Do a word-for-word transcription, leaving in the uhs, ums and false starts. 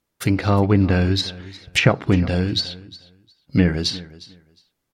car windows, shop windows, mirrors.